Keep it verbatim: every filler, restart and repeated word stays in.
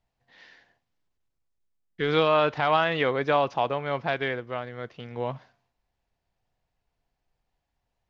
比如说台湾有个叫草东没有派对的，不知道你有没有听过？